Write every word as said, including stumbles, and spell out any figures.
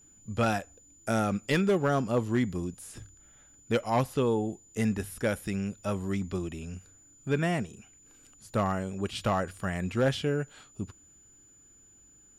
But um, in the realm of reboots, they're also in discussing of rebooting The Nanny, starring which starred Fran Drescher, who